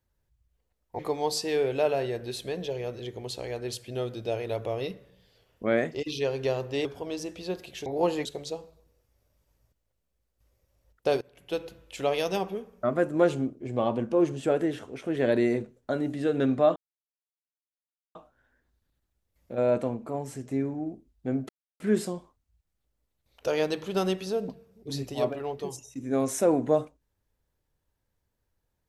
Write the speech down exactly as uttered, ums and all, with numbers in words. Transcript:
On commençait euh, là, là, il y a deux semaines, j'ai regardé, j'ai commencé à regarder le spin-off de Daryl à Paris Ouais. et j'ai regardé les premiers épisodes, quelque chose. En gros, j'ai comme ça. T'as- Toi, t- tu l'as regardé un peu? En fait, moi, je, m- je me rappelle pas où je me suis arrêté. Je, je crois que j'ai regardé un épisode, même pas. Euh, attends, quand c'était où? Même plus, hein. T'as regardé plus d'un épisode? Ou Je me c'était il y a plus rappelle plus longtemps? si c'était dans ça ou pas.